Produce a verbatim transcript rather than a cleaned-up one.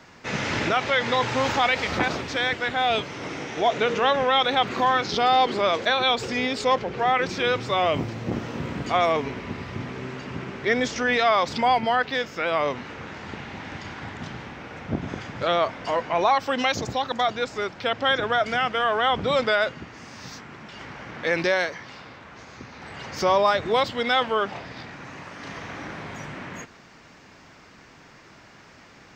Nothing, no proof how they can cash a check. They have, what they're driving around. They have cars, jobs, uh, L L Cs, sole proprietorships, um, um, industry, uh, small markets. Uh, uh, a, a lot of Freemasons talk about this uh, campaign, and right now they're around doing that, and that. So, like, once we never.